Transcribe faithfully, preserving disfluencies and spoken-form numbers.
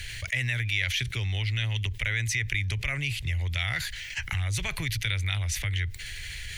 energie a všetkého možného do prevencie pri dopravných nehodách. A zopakuj to teraz nahlas fakt, že